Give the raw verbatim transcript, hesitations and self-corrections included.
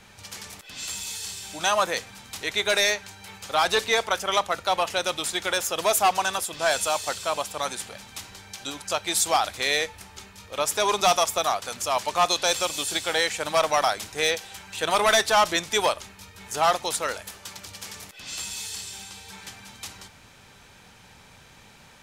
पुण्यामध्ये एकीकडे राजकीय प्रचाराला फटका बसलाय तर दुसरीकडे सर्वसामान्यांना सुद्धा याचा फटका बसताना दिसतोय। दुचाकी स्वार हे रस्त्यावरून जात असताना त्यांचा अपघात होत आहे तर दुसरीकडे शनिवारवाडा इथे शनिवारवाड्याच्या भिंतीवर झाड कोसळलंय।